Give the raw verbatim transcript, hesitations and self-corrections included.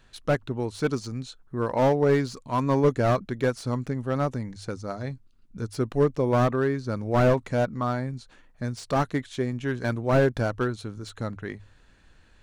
respectable citizens who are always on the lookout to get something for nothing, says I, that support the lotteries and wildcat mines and stock exchangers and wiretappers of this country.